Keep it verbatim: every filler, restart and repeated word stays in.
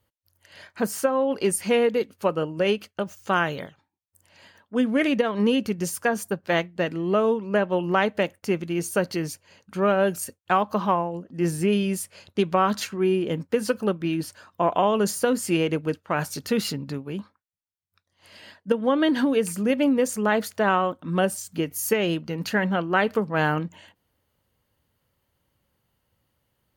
Her soul is headed for the lake of fire. We really don't need to discuss the fact that low-level life activities such as drugs, alcohol, disease, debauchery, and physical abuse are all associated with prostitution, do we? The woman who is living this lifestyle must get saved and turn her life around